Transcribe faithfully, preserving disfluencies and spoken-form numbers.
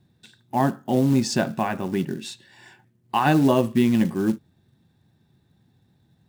aren't only set by the leaders. I love being in a group